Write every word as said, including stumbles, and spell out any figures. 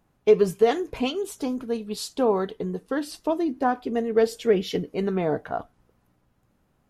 It was then painstakingly restored in the first fully documented restoration in America.